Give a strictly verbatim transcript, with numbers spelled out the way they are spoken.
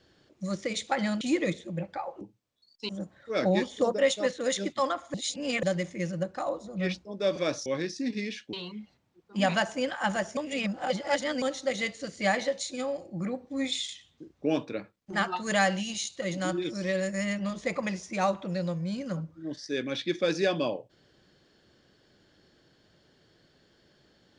você espalhando tiras sobre a causa. Sim. Ué, ou sobre as da, pessoas da, que estão na frente da defesa da causa. A questão né? da vacina corre esse risco. Sim. E a vacina, a vacina de, as, antes das redes sociais já tinham grupos contra naturalistas, natura, não sei como eles se autodenominam. Não sei, mas que fazia mal.